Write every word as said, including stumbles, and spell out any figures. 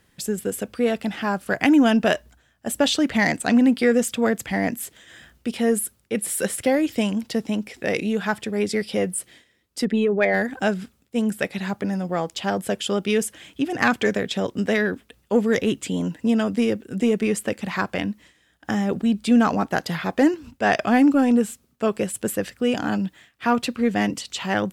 Is this a Priya can have for anyone, but especially parents. I'm going to gear this towards parents because it's a scary thing to think that you have to raise your kids to be aware of things that could happen in the world, child sexual abuse, even after they're child, they're over eighteen, you know, the the abuse that could happen. Uh, we do not want that to happen, but I'm going to focus specifically on how to prevent child